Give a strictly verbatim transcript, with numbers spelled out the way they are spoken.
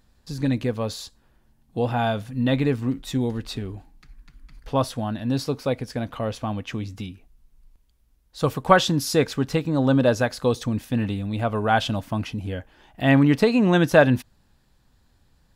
This is going to give us, we'll have negative root two over two plus one, and this looks like it's going to correspond with choice D. So for question six, we're taking a limit as x goes to infinity, and we have a rational function here. And when you're taking limits at infinity,